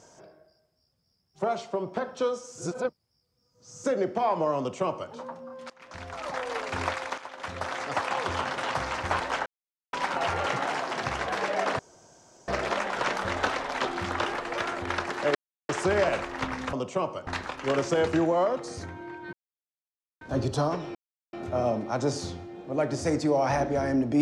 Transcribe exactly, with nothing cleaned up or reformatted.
Fresh from pictures, Sidney Palmer on the trumpet. Hey, Sid, on the trumpet. You want to say a few words? Thank you, Tom. Um, I just would like to say to you all how happy I am to be